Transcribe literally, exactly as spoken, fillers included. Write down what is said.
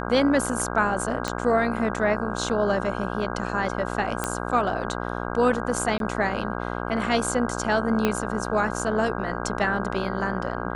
Then Missus Sparsit, drawing her draggled shawl over her head to hide her face, followed, boarded the same train, and hastened to tell the news of his wife's elopement to Bounderby in London.